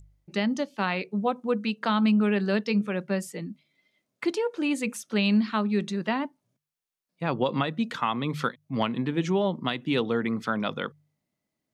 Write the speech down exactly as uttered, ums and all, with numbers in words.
identify what would be calming or alerting for a person. Could you please explain how you do that? Yeah, what might be calming for one individual might be alerting for another.